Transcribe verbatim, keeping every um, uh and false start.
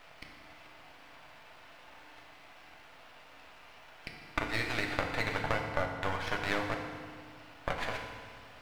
Usually from Pigament Web, that door should be open.